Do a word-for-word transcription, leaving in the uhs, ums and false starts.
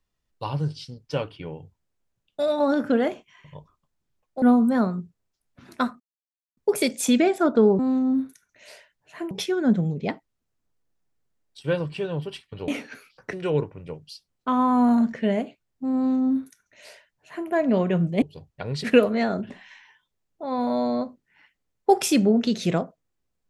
나는 진짜 귀여워. 어, 그래? 어, 그러면, 아, 혹시 집에서도 음, 상 키우는 동물이야? 집에서 키우는 건 솔직히 본 적 없어. 큰 적으로 본 적 없어. 아, 그래? 음, 상당히 어렵네. 없어. 양심? 그러면, 어, 혹시 목이 길어?